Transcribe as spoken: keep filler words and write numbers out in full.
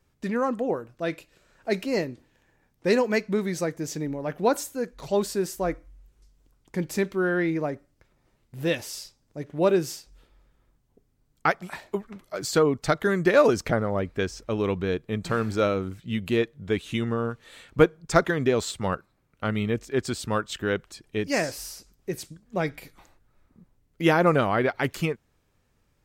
then you're on board. Like, again, they don't make movies like this anymore. Like, what's the closest, like, contemporary, like, this? Like, what is... I So Tucker and Dale is kind of like this a little bit in terms of you get the humor, but Tucker and Dale's smart. I mean, it's it's a smart script. It's, yes. It's like... Yeah, I don't know. I, I can't...